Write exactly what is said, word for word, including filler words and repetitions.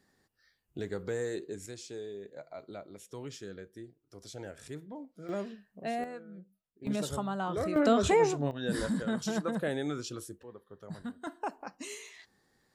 לגבי זה ש... לסטורי שהעליתי, אתה רוצה שאני ארחיב בו? אם יש לך מה להרחיב, תרחיב. לא, לא, משהו משמעותי. אני חושב שדווקא העניין הזה של הסיפור דווקא יותר מגניב.